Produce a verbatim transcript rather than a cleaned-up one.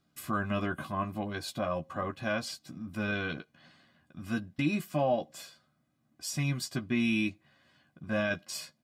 for another convoy-style protest. The the default seems to be that